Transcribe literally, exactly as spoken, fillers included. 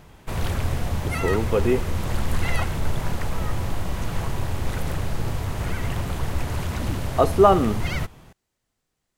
في اوروبا دي اصلا